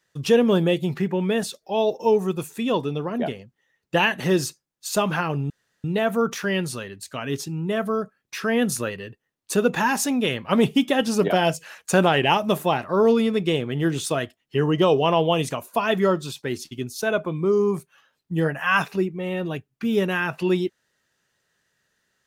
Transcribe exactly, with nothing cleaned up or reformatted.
legitimately making people miss all over the field in the run yeah. game. That has somehow n- never translated, Scott. It's never translated to the passing game. I mean, he catches a yeah. pass tonight out in the flat early in the game, and you're just like, here we go, one-on-one. He's got five yards of space. He can set up a move. You're an athlete, man. Like, be an athlete.